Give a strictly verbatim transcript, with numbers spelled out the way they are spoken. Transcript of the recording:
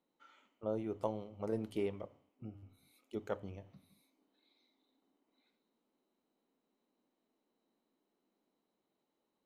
แล้วอยู่ต้องมาเล่นเกมแบบอืมเกี่ยวกับอย่างเงี้ย